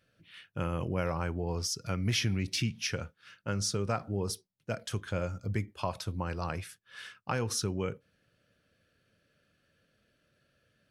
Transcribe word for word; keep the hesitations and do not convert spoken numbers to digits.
uh, where I was a missionary teacher. And so that was that took a, a big part of my life. I also worked